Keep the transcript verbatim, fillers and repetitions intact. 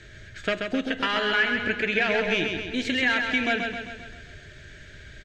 सब कुछ ऑनलाइन प्रक्रिया होगी, इसलिए आपकी